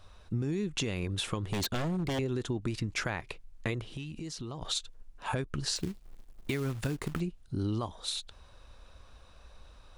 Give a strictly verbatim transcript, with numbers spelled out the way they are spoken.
Move James from his own dear little beaten track, and he is lost, hopelessly, irrevocably lost.